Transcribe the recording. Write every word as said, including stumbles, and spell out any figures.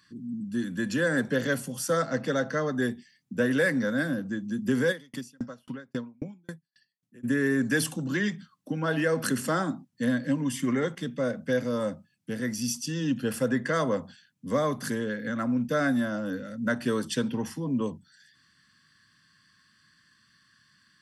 de, de dia para reforçar aquela causa de da Ilenga, né, de, de, de ver que se passou no mundo, de descobrir como ali há outra fã é um luciole que para para existir, para fazer cava, vai outra na montanha, naquele centro fundo.